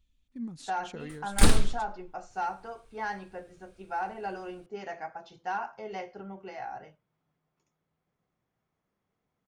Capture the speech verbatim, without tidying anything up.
I Stati hanno annunciato in passato piani per disattivare la loro intera capacità elettronucleare.